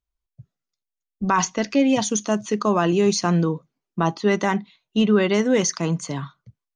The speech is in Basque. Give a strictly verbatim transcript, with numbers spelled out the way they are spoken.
Bazterkeria sustatzeko balio izan du, batzuetan, hiru eredu eskaintzea.